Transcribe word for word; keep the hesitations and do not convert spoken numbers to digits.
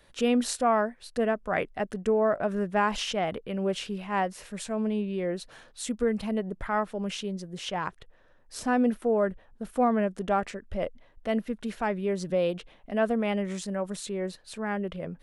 James Starr stood upright at the door of the vast shed in which he had, for so many years, superintended the powerful machines of the shaft. Simon Ford, the foreman of the Dochart pit, then fifty-five years of age, and other managers and overseers surrounded him,